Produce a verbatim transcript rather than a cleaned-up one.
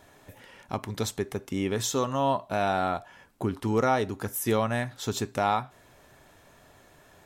appunto aspettative, sono uh, cultura, educazione, società.